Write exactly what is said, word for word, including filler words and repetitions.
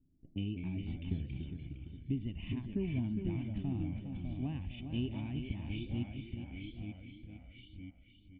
A I security. Visit HackerOne dot com slash A I